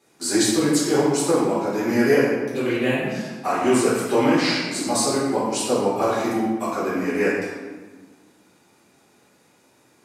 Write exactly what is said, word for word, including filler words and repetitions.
Z Historického ústavu Akademie věd. Dobrý den. A Josef Tomeš z Masarykova ústavu archivu Akademie věd.